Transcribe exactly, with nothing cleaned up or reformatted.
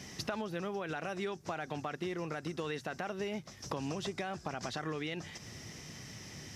Estamos de nuevo en la radio para compartir un ratito de esta tarde con música, para pasarlo bien.